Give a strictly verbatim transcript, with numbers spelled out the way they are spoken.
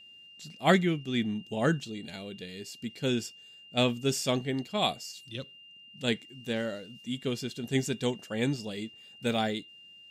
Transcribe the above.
arguably largely nowadays because of the sunken costs. Yep. Like, there are the ecosystem things that don't translate that I